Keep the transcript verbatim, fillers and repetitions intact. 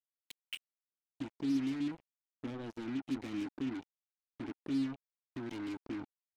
ikumi n'ena, turabazamu igana ikumi, buri kumi, bibiri n'ikumi.